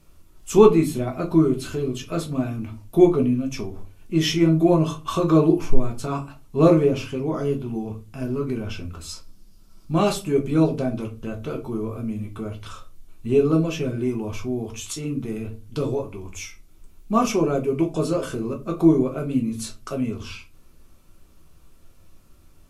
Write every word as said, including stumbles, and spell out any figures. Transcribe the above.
Zodisra akuit schilch asmaen kokanina cho. Ishian gon khagalu shwata larviash khiru aidlu alagirashankas. Maastuop jaldanderdat akuyo amini kwartg. Yella mashal lilo shwoch tsinde dagoduch. Marsho radio duqaza khil akuyo aminits qamilsh.